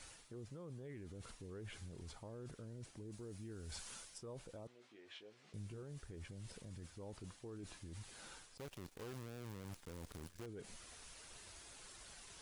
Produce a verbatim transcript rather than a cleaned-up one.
There was no negative exploration. It was hard, earnest labor of years, self-abnegation, enduring patience, and exalted fortitude, such as ordinary men fail to exhibit.